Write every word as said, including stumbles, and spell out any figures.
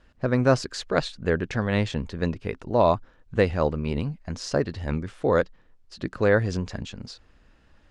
Having thus expressed their determination to vindicate the law, they held a meeting and cited him before it to declare his intentions.